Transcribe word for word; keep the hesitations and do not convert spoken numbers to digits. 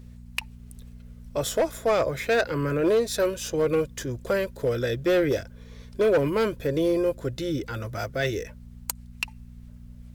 Ɔsoafo a ɔhwɛ amanone nsɛm soɔ no tu kwan kɔ Liberia ne wɔn mampanin no kodii anɔbaabayɛ.